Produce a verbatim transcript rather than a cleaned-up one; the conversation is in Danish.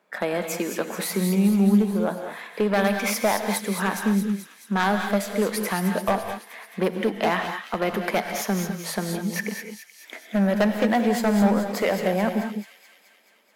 kreativt og kunne se nye muligheder. Det kan være rigtig svært, hvis du har sådan en meget fastlåst tanke om, hvem du er og hvad du kan som, som menneske. Men hvordan finder vi så mod til at være